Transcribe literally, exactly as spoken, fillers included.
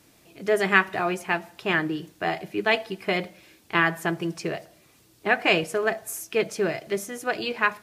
It doesn't have to always have candy, but if you'd like, you could add something to it. Okay, so let's get to it. This is what you have